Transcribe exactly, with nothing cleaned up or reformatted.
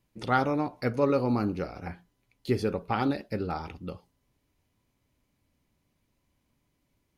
Entrarono e vollero mangiare, chiesero pane e lardo.